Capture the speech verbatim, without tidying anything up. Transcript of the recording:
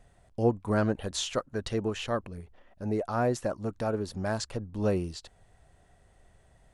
Old Grammont had struck the table sharply, and the eyes that looked out of his mask had blazed.